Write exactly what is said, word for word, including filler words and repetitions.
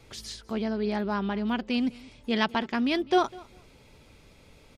Collado Villalba, Mario Martín. Y el aparcamiento